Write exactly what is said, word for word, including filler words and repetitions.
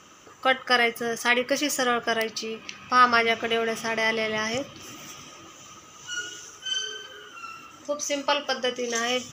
Cut करायचं, साडी कशी सरळ करायची पहा. माझ्याकडे एवढ्या साड्या आलेल्या आहेत. खूप सिंपल पद्धतीने आहे.